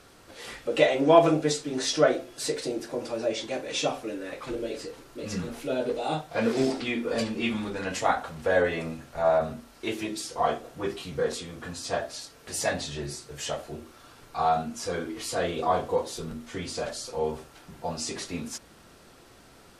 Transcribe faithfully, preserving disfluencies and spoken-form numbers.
But getting, rather than just being straight sixteenth quantization, get a bit of shuffle in there. It kind of makes it makes mm. it kind of flow a bit better. And all you and even within a track varying, um, if it's like with Cubase, you can set percentages of shuffle. Um, so say I've got some presets of on sixteenth.